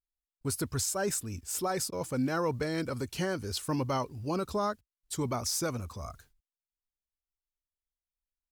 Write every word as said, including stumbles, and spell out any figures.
was to precisely slice off a narrow band of the canvas from about one o'clock to about seven o'clock.